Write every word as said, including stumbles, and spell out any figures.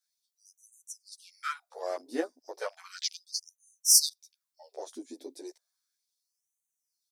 Ce qui me programme bien en termes de management de stress. On pense tout de suite au télétravail.